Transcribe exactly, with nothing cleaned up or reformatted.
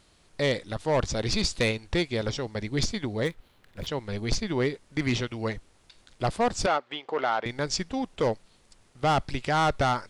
è la forza resistente, che è la somma di questi due, la somma di questi due diviso due. La forza vincolare innanzitutto va applicata